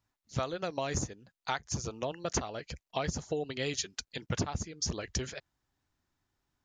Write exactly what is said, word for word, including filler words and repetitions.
Valinomycin acts as a non-metallic isoforming agent in potassium selective.